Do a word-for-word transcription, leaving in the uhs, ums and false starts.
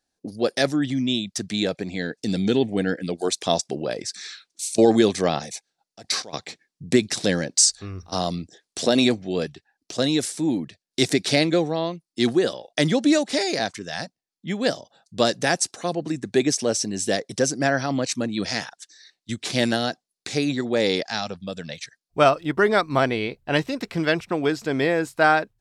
whatever you need to be up in here in the middle of winter in the worst possible ways. Four-wheel drive, a truck, big clearance, mm. um, plenty of wood, plenty of food. If it can go wrong, it will. And you'll be okay after that. You will. But that's probably the biggest lesson, is that it doesn't matter how much money you have. You cannot pay your way out of Mother Nature. Well, you bring up money, and I think the conventional wisdom is that